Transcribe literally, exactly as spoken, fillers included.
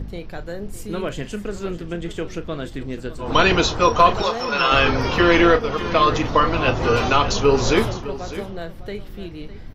tej kadencji. No właśnie, czym prezydent będzie chciał przekonać tych niezdecydowanych? My name is Phil Coughlin and I'm curator of the herpetology department at the Knoxville Zoo. Prowadzone w tej chwili